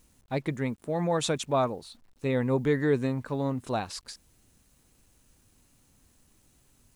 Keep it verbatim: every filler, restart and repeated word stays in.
I could drink four more such bottles. They are no bigger than cologne flasks.